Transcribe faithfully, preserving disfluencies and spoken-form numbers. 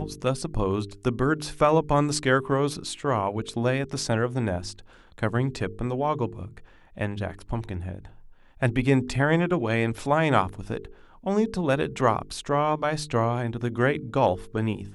thus opposed, the birds fell upon the Scarecrow's straw, which lay at the center of the nest, covering Tip and the Wogglebug and Jack's Pumpkinhead, and began tearing it away and flying off with it, only to let it drop straw by straw into the great gulf beneath.